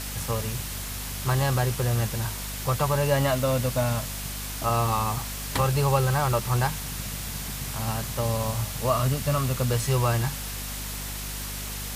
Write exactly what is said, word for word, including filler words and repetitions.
sorry माने बारी पड़े में तना कोटो करे गया अन्य दो तो का सर्दी होगा लेना अंडा ठंडा तो वो हजू तेनम जो का बेसी होगा है ना